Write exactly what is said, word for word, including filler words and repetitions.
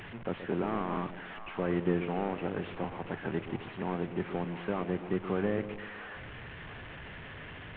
Parce que là, hein, je voyais des gens, j'étais en contact avec des clients, avec des fournisseurs, avec des collègues.